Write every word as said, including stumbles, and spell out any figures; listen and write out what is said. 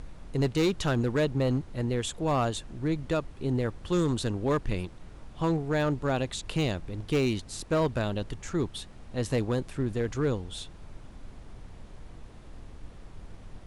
In the daytime, the red men and their squaws, rigged up in their plumes and war paint, hung round Braddock's camp and gazed spellbound at the troops as they went through their drills.